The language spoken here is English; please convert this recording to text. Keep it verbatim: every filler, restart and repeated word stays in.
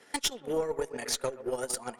potential war with Mexico was on